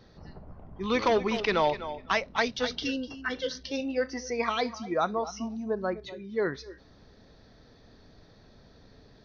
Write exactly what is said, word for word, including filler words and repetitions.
You look all weak and all. I I just came I just came here to say hi to you. I've not seen you in like two years.